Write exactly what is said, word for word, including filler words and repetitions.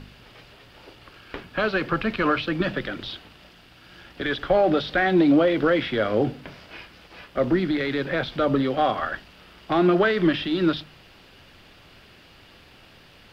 has a particular significance. It is called the standing wave ratio, abbreviated S W R. On the wave machine, the